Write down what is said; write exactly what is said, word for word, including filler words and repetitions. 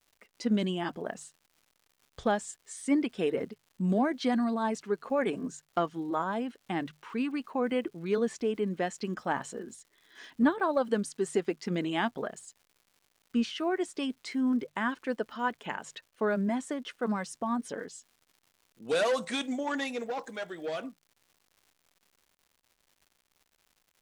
to Minneapolis, plus syndicated, more generalized recordings of live and pre-recorded real estate investing classes, not all of them specific to Minneapolis. Be sure to stay tuned after the podcast for a message from our sponsors. Well, good morning and welcome, everyone.